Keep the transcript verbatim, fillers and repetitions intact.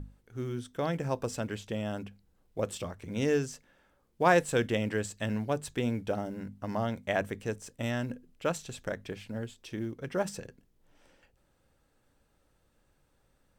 who's going to help us understand what stalking is, why it's so dangerous, and what's being done among advocates and justice practitioners to address it.